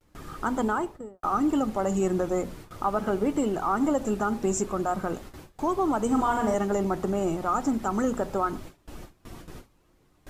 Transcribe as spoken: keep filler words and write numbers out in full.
அந்த நாய்க்கு ஆங்கிலம் பழகி இருந்தது. அவர்கள் வீட்டில் ஆங்கிலத்தில் தான் பேசிக்கொண்டார்கள். கோபம் அதிகமான நேரங்களில் மட்டுமே ராஜன் தமிழில் கத்துவான்.